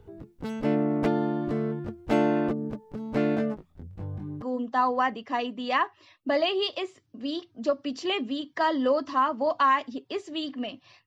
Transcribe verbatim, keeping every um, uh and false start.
घूमता हुआ दिखाई दिया। भले ही इस वीक जो पिछले वीक का लो था वो आ, इस वीक में